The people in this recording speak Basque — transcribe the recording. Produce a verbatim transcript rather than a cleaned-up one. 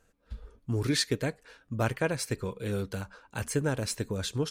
Murrizketak barkarazteko edota atzenarazteko asmoz